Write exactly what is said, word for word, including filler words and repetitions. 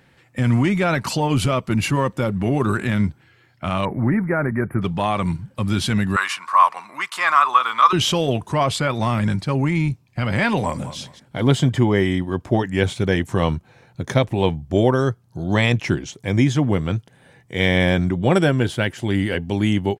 And we got to close up and shore up that border, and uh, we've got to get to the bottom of this immigration problem. We cannot let another soul cross that line until we have a handle on this. I listened to a report yesterday from a couple of border ranchers, and these are women, and one of them is actually, I believe,